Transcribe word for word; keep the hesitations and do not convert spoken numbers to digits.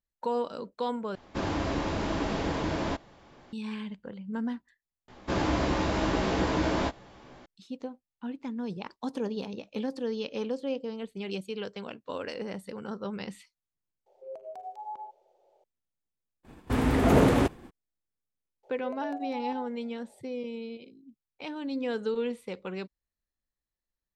co- combo de miércoles, mamá, hijito, ahorita no, ya, otro día, ya, el otro día, el otro día que venga el señor y así lo tengo al pobre desde hace unos dos meses. Pero más bien es un niño, sí, es un niño dulce, porque